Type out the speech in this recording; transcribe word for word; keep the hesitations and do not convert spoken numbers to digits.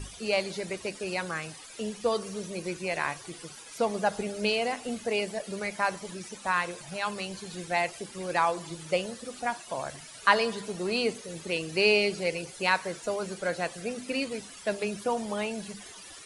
e L G B T Q I A mais, em todos os níveis hierárquicos. Somos a primeira empresa do mercado publicitário realmente diversa e plural de dentro para fora. Além de tudo isso, empreender, gerenciar pessoas e projetos incríveis, também sou mãe de